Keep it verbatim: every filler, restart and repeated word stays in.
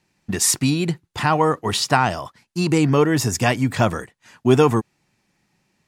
To speed, power, or style, eBay Motors has got you covered. With over